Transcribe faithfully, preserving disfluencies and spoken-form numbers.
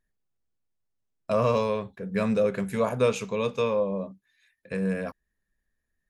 اه كانت جامدة أوي، كان في واحدة شوكولاتة. آه،